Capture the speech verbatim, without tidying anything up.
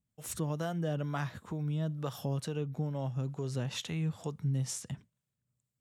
افتادن در محکومیت به خاطر گناه گذشته خود نیستیم.